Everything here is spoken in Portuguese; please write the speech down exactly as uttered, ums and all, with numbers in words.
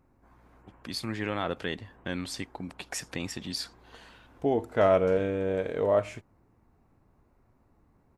Isso não gerou nada pra ele. Eu não sei como, o que que você pensa disso. Pô, cara, é, eu acho